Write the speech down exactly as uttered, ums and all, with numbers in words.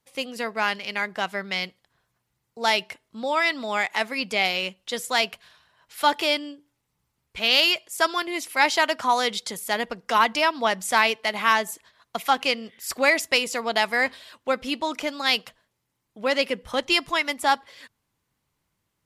things are run in our government, like, more and more every day. Just, like, fucking pay someone who's fresh out of college to set up a goddamn website that has a fucking Squarespace or whatever where people can, like, where they could put the appointments up.